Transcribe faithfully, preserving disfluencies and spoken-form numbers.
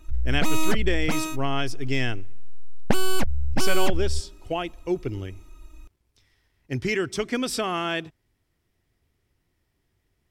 and after three days rise again. He said all this quite openly. And Peter took him aside